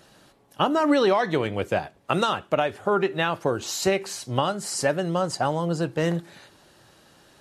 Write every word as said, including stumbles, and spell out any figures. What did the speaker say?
I'm not really arguing with that. I'm not. But I've heard it now for six months, seven months. How long has it been?